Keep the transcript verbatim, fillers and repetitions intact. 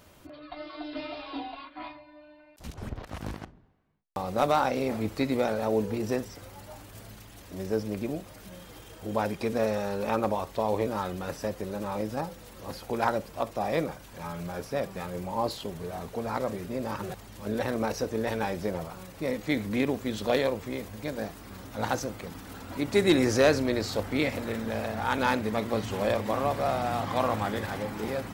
اه ده بقى ايه، بيبتدي بقى الاول بإزاز، الإزاز نجيبه وبعد كده انا بقطعه هنا على المقاسات اللي انا عايزها، بس كل حاجه بتتقطع هنا يعني المقاسات، يعني المقص وكل حاجه بايدينا احنا، اللي احنا المقاسات اللي احنا عايزينها بقى، في في كبير وفي صغير وفي كده على حسب كده. يبتدي الازاز من الصفيح، انا عندي مكبس صغير بره بخرم عليه الحاجات ديت.